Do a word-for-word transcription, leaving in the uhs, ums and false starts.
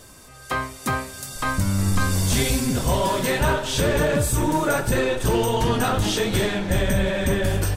جین‌های نقش صورت تو نقشه مهر